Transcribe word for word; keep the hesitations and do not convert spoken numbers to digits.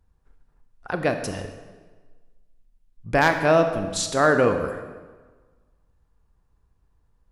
I've got to back up and start over.